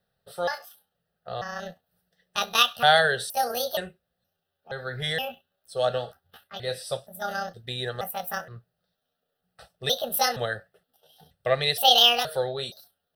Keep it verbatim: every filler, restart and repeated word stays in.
Um, that back tire is still leaking over here, so I don't. I guess something's going on with the bead. I must have something leaking somewhere. But I mean, it's stayed aired up for a week.